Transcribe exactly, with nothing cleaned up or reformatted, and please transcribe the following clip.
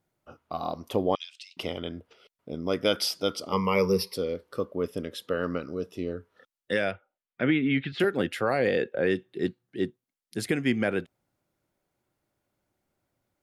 um, to one F T cannon, and like that's that's on my list to cook with and experiment with here. Yeah, I mean, you can certainly try it. It it it it's going to be meta